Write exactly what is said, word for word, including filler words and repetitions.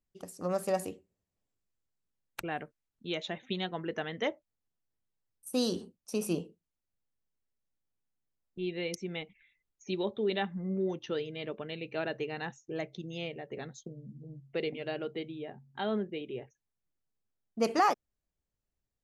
vamos a decir así. Claro. ¿Y ella es fina completamente? Sí, sí, sí. Y decime, si vos tuvieras mucho dinero, ponele que ahora te ganas la quiniela, te ganas un, un premio, la lotería, ¿a dónde te irías? De playa.